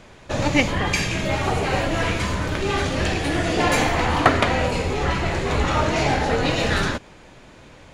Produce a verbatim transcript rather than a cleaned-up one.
됐어.